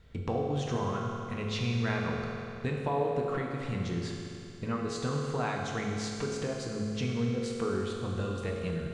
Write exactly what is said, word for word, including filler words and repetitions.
A bolt was drawn, and a chain rattled. Then followed the creak of hinges, and on the stone flags rang the footsteps and the jingling of spurs of those that entered.